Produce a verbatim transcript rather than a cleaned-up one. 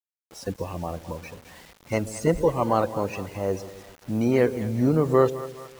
simple harmonic motion. Hence, simple harmonic motion has near universal